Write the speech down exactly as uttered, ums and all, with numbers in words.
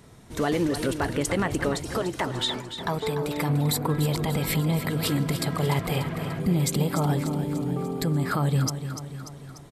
En nuestros parques temáticos conectamos. Auténtica mousse cubierta de fino y crujiente chocolate. Nestlé Gold, tu mejor.